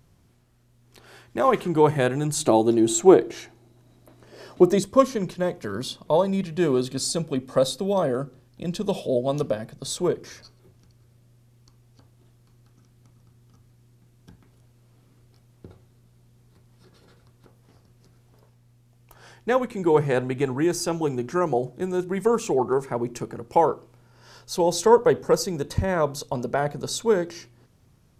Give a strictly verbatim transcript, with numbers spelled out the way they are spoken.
Now I can go ahead and install the new switch. With these push-in connectors, all I need to do is just simply press the wire into the hole on the back of the switch. Now we can go ahead and begin reassembling the Dremel in the reverse order of how we took it apart. So I'll start by pressing the tabs on the back of the switch